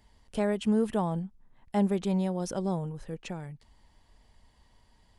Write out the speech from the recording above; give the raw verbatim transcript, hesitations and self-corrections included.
Carriage moved on, and Virginia was alone with her charge.